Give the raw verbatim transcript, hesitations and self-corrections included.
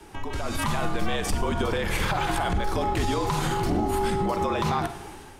Al final de mes y voy de oreja, mejor que yo, uff, guardo la imagen.